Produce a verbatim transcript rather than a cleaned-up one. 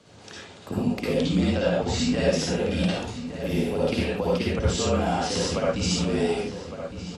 Comunque alimenta la posibilidad de ser vida. Eh, cualquier, cualquier persona se hace partícipe de